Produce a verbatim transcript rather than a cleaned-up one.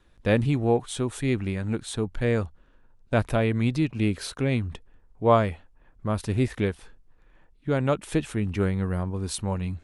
Then he walked so feebly and looked so pale that I immediately exclaimed, "Why, Master Heathcliff, you are not fit for enjoying a ramble this morning."